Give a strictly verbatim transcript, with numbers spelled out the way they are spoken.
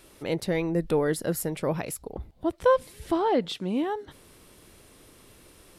entering the doors of Central High School. What the fudge, man?